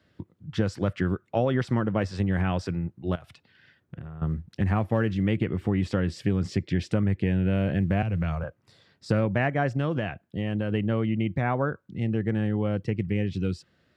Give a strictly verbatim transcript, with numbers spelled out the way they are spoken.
just left your all your smart devices in your house and left? Um, and how far did you make it before you started feeling sick to your stomach and uh, and bad about it? So bad guys know that, and uh, they know you need power, and they're going to uh, take advantage of those